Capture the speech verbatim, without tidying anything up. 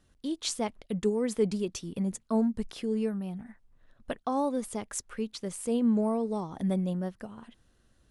Each sect adores the deity in its own peculiar manner, but all the sects preach the same moral law in the name of God.